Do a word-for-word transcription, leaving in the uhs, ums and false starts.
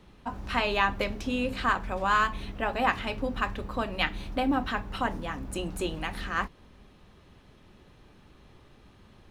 พยายามเต็มที่ค่ะเพราะว่าเราก็อยากให้ผู้พักทุกคนเนี่ยได้มาพักผ่อนอย่างจริงๆนะคะ